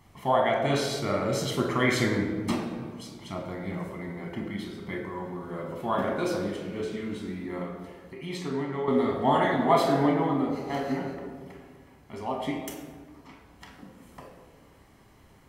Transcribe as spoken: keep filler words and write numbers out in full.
Before I got this, uh, this is for tracing something, you know, putting uh, two pieces of paper over. Uh, before I got this, I used to just use the, uh, the eastern window in the morning and the western window in the afternoon. That's a lot cheaper.